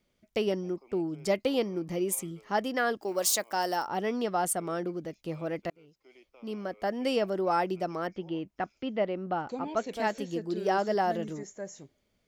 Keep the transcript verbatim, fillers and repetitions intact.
ಬಟ್ಟೆಯನ್ನುಟ್ಟು ಜಟೆಯನ್ನು ಧರಿಸಿ ಹದಿನಾಲ್ಕು ವರ್ಷಕಾಲ ಅರಣ್ಯವಾಸ ಮಾಡುವುದಕ್ಕೆ ಹೊರಟರೆ ನಿಮ್ಮ ತಂದೆಯವರು ಆಡಿದ ಮಾತಿಗೆ ತಪ್ಪಿದರೆಂಬ ಅಪಖ್ಯಾತಿಗೆ ಗುರಿಯಾಗಲಾರರು.